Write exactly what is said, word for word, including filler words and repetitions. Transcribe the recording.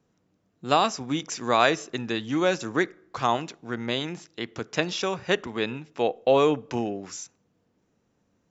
Last week's rise in the U S rig count remains a potential headwind for oil bulls.